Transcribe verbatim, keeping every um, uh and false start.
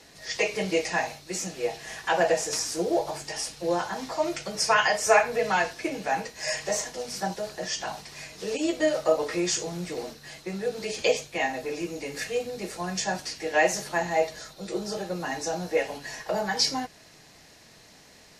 steckt im Detail, wissen wir. Aber dass es so auf das Ohr ankommt, und zwar als, sagen wir mal, Pinnwand, das hat uns dann doch erstaunt. Liebe Europäische Union, wir mögen dich echt gerne. Wir lieben den Frieden, die Freundschaft, die Reisefreiheit und unsere gemeinsame Währung. Aber manchmal